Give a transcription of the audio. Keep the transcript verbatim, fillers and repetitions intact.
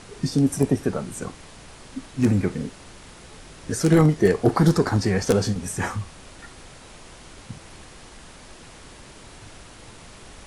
一緒に連れてきてたんですよ。郵便局に。で、それを見て送ると勘違いしたらしいんですよ。